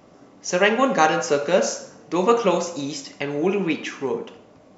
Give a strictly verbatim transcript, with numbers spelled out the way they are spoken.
Serangoon Garden Circus Dover Close East and Woolwich Road